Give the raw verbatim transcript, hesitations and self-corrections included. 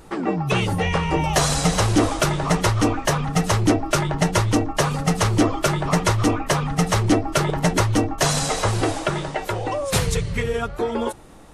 Chequea como